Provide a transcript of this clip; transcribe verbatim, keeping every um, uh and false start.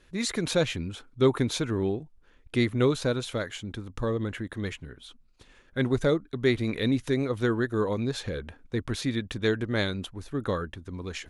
These concessions, though considerable, gave no satisfaction to the parliamentary commissioners, and without abating anything of their rigour on this head, they proceeded to their demands with regard to the militia.